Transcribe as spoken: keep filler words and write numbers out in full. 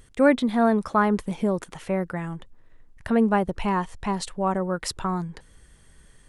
George and Helen climbed the hill to the fairground, coming by the path past Waterworks Pond.